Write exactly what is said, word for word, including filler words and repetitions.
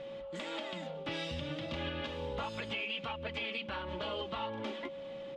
Bop-a-diddy, bop-a-diddy, bumbo bop.